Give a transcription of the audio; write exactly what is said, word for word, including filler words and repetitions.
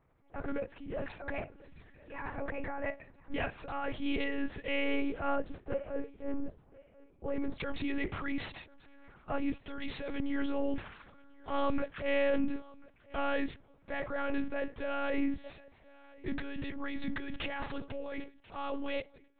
Alphabetsky, yes, okay. Yeah, okay, got it. Yes, uh, he is a, uh, just a, a, in layman's terms, he is a priest. Uh, he's thirty-seven years old. Um, and, uh, his background is that, uh, he's a good, raised a good Catholic boy, uh, went,